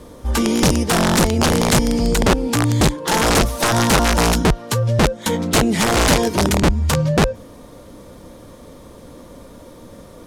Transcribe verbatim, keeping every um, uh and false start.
Be thy name, our Father in heaven.